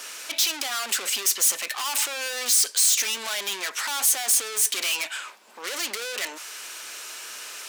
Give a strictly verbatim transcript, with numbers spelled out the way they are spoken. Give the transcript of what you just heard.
Pitching down to a few specific offers, streamlining your processes, getting really good and